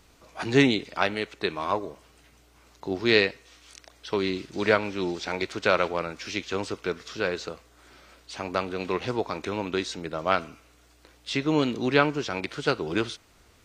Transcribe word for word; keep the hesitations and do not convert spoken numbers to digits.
완전히 아이엠에프 때 망하고 그 후에 소위 우량주 장기 투자라고 하는 주식 정석대로 투자해서 상당 정도를 회복한 경험도 있습니다만 지금은 우량주 장기 투자도 어렵습니다.